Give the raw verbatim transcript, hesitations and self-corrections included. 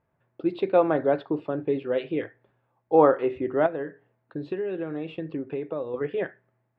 please check out my grad school fund page right here. Or if you'd rather, consider a donation through PayPal over here.